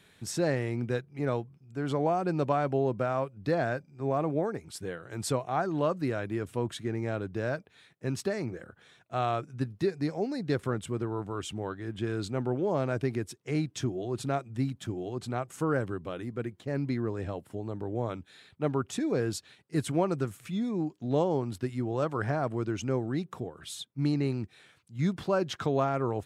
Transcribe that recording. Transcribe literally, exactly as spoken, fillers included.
saying that, you know, there's a lot in the Bible about debt, a lot of warnings there. And so I love the idea of folks getting out of debt and staying there. Uh, the di- the only difference with a reverse mortgage is, number one, I think it's a tool. It's not the tool. It's not for everybody, but it can be really helpful, number one. Number two is it's one of the few loans that you will ever have where there's no recourse, meaning you pledge collateral